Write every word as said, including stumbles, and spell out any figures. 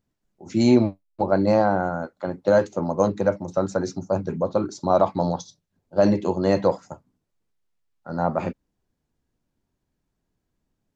وفي مغنية كانت طلعت في رمضان كده في مسلسل اسمه فهد البطل، اسمها رحمة محسن، غنت أغنية تحفة. أنا بحب.